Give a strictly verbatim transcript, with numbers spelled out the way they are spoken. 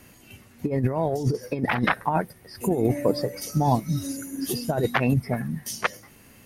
He enrolled in an art school for six months to study painting.